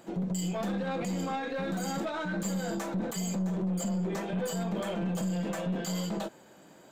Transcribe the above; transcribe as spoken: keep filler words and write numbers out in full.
माझ्या भीमाच्या नावात